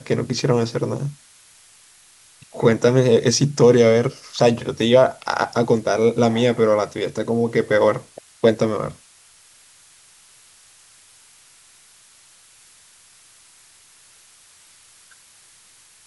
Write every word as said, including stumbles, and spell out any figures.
que no quisieron hacer nada. Cuéntame esa historia, a ver. O sea, yo te iba a, a contar la mía, pero la tuya está como que peor. Cuéntame, a ver.